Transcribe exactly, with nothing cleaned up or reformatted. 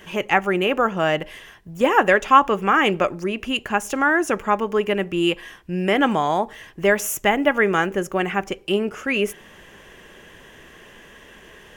hit every neighborhood, yeah, they're top of mind, but repeat customers are probably going to be minimal. Their spend every month is going to have to increase.